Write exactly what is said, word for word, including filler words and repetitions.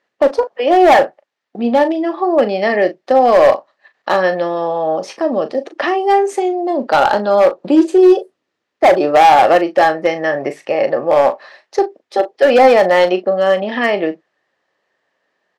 ま、ちょっとやや南の方になると、あの、しかもちょっと海岸線なんか、あの、ビーチたりは割と安全なんですけれども、ちょちょっとやや内陸側に入る